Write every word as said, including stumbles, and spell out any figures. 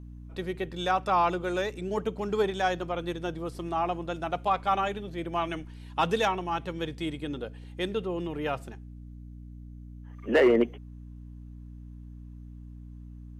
Certificate ഇല്ലാത്ത ആളുകളെ ഇങ്ങോട്ട് കൊണ്ടുവരില്ല എന്ന് പറഞ്ഞിരുന്ന ദിവസം നാളെ മുതൽ നടപ്പാക്കാനായിരുന്നു തീരുമാനം. അതിലാണ് മാറ്റം വരുത്തിയിരിക്കുന്നത്. എന്തു തോന്നുന്നു റിയാസിന്? ഇല്ല, എനിക്ക്